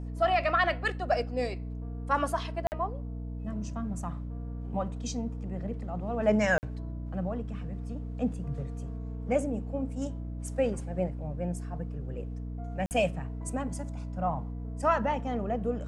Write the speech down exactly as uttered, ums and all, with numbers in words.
سوري يا جماعه انا كبرت وبقيت نيرد. فاهمه صح كده يا مامي؟ لا مش فاهمه صح. ما قلتلكيش ان انت تبقي غريبه الادوار ولا نيرد. انا بقول لك يا حبيبتي انت كبرتي، لازم يكون في سبيس ما بينك وما بين اصحابك الولاد، مسافه اسمها مسافه احترام، سواء بقى كان الولاد دول